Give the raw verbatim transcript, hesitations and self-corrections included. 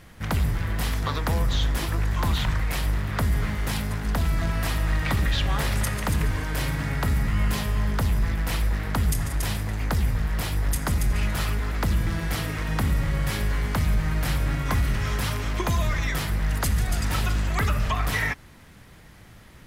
But the boats wouldn't pass me. Give me smile.